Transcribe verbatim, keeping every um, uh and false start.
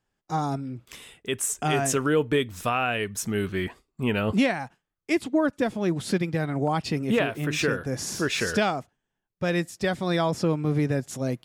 Um, it's it's uh, a real big vibes movie, you know? Yeah. It's worth definitely sitting down and watching if yeah, you're into for sure. this for sure. stuff. But it's definitely also a movie that's like,